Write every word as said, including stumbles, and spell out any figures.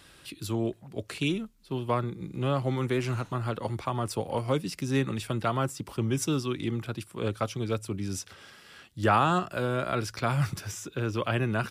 so okay. So waren, ne, Home Invasion hat man halt auch ein paar Mal so häufig gesehen und ich fand damals die Prämisse, so eben hatte ich äh, gerade schon gesagt, so dieses Ja, äh, alles klar, dass äh, so eine Nacht